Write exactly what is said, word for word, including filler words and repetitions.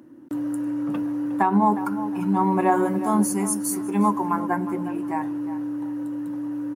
Tamok es nombrado entonces Supremo Comandante Militar.